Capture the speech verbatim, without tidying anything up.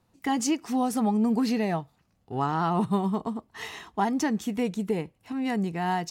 까지 구워서 먹는 곳이래요. 와우. 완전 기대 기대. 현미 언니가